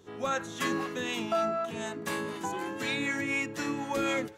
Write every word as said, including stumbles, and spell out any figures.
What you thinking? So reread the word